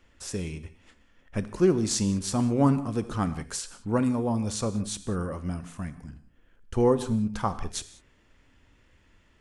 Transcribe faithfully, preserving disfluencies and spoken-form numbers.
Thade had clearly seen some one of the convicts running along the southern spur of Mount Franklin, towards whom Top had